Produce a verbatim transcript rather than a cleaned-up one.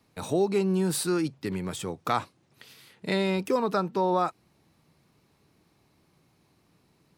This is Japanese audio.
方言ニュースいってみましょうか。えー、今日の担当は